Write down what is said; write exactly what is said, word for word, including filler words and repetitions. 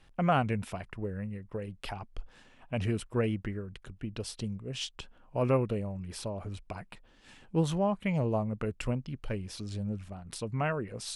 a man in fact wearing a grey cap, and whose grey beard could be distinguished, although they only saw his back, was walking along about twenty paces in advance of Marius.